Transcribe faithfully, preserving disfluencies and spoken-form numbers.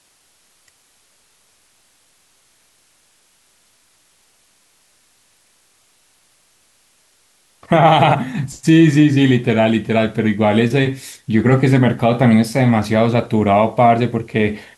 Sí, sí, sí, literal, literal, pero igual ese, yo creo que ese mercado también está demasiado saturado, parce, porque